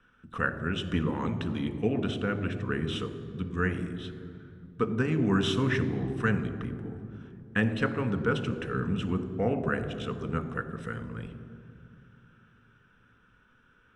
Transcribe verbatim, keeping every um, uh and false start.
Crackers belonged to the old-established race of the Greys, but they were sociable, friendly people, and kept on the best of terms with all branches of the Nutcracker family.